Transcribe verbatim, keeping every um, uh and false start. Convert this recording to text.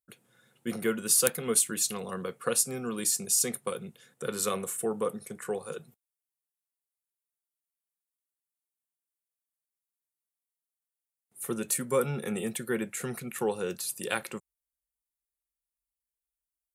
We can go to the second most recent alarm by pressing and releasing the sync button that is on the four button control head. For the two button and the integrated trim control heads, the active